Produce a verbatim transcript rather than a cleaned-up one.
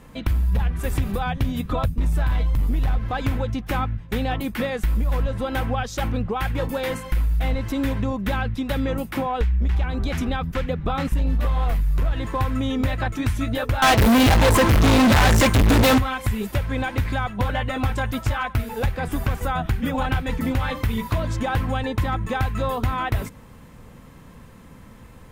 That says it body caught me side. Me love for you with it up in a the place. Me always wanna wash up and grab your waist. Anything you do, girl, in the mirror crawl. Me can't get enough for the bouncing ball. Roll it for me, make a twist with your body. Me a basic king, girl, shake it to the maxi. Stepping at the club, all of them a chatty chatty. Like a superstar, me wanna make me wifey. Coach girl, when it up, girl, go harder.